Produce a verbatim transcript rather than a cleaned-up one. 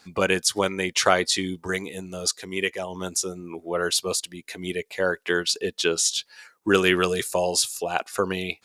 but it's when they try to bring in those comedic elements and what are supposed to be comedic characters, it just really, really falls flat for me.